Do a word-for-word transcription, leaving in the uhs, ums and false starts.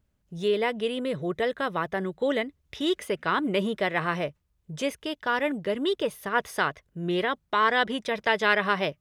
येलागिरी में होटल का वातानुकूलन ठीक से काम नहीं कर रहा है, जिसके कारण गर्मी के साथ साथ मेरा पारा भी चढ़ता जा रहा है।